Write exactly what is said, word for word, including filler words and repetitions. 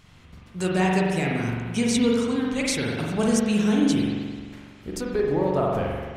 The backup camera gives you a clear picture of what is behind you. It's a big world out there.